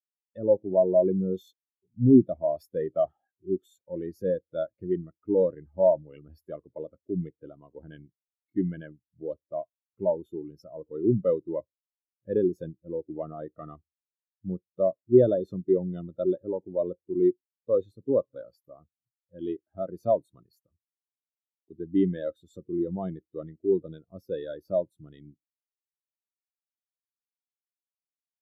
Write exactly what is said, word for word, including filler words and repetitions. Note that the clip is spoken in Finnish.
elokuvalla oli myös muita haasteita. Yksi oli se, että Kevin McClorin haamu ilmeisesti alkoi palata kummittelemaan, kun hänen kymmenen vuotta klausuulinsa alkoi umpeutua edellisen elokuvan aikana. Mutta vielä isompi ongelma tälle elokuvalle tuli toisesta tuottajastaan, eli Harry Saltzmanista. Kuten viime jaksossa tuli jo mainittua, niin Kultainen ase jäi Saltzmanin